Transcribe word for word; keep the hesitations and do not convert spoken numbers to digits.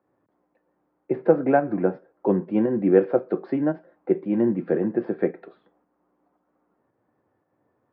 Estas glándulas contienen diversas toxinas que tienen diferentes efectos.